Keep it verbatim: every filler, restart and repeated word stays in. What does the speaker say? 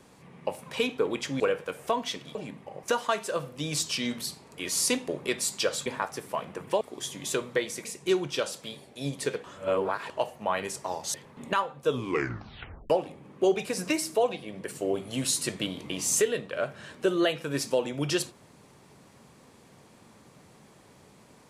of paper, which we whatever the function volume of. The height of these tubes is simple. It's just you have to find the volume to. So basically, it will just be e to the power of minus r. Now the length volume. Well, because this volume before used to be a cylinder, the length of this volume would just